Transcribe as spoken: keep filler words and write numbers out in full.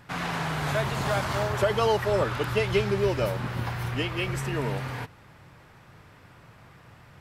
Should I just drive forward? Try to go a little forward, but you can't gang the wheel though. Gang, gang the steering wheel.